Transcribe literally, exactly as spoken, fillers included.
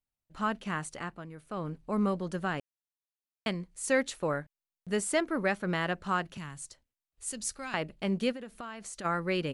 podcast app on your phone or mobile device. Then, search for the Semper Reformata podcast. Subscribe and give it a five-star rating.